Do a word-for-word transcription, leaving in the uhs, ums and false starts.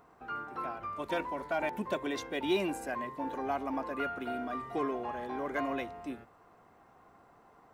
Poter portare tutta quell'esperienza nel controllare la materia prima, il colore, l'organoletti.